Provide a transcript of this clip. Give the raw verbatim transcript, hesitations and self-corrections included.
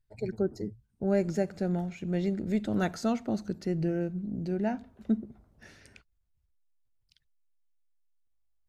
Quel côté? Ouais, exactement. J'imagine, que- vu ton accent, je pense que tu es de, de là.